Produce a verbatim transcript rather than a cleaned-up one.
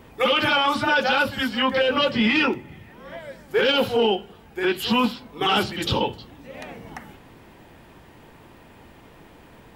Not Hausa justice you cannot heal. Therefore, the truth must be told.